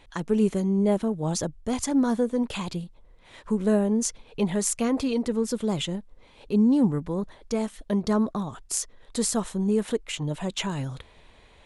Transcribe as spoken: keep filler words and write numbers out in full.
I believe there never was a better mother than Caddy, who learns, in her scanty intervals of leisure, innumerable deaf and dumb arts to soften the affliction of her child.